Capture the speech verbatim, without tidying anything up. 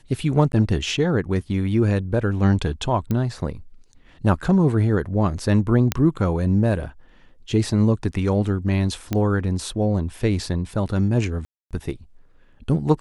If you want them to share it with you, you had better learn to talk nicely. Now come over here at once and bring Bruco and Meta." Jason looked at the older man's florid and swollen face and felt a measure of empathy. "Don't look